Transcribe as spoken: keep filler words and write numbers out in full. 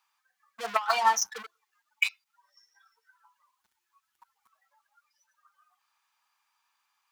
The boy has to.